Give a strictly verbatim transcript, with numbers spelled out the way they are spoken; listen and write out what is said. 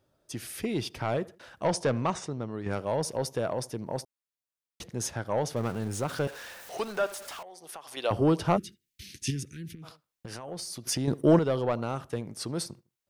die Fähigkeit, aus der Muscle Memory heraus, aus, der, aus dem aus dem Gedächtnis heraus, weil man eine Sache hunderttausendfach wiederholt hat, sich es einfach rauszuziehen, ohne darüber nachdenken zu müssen.